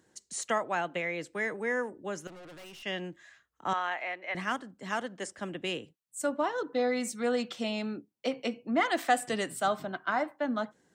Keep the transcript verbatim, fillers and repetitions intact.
start Wildberries? Where where was the motivation, uh, and and how did how did this come to be? So Wildberries really came. It, it manifested itself, and I've been lucky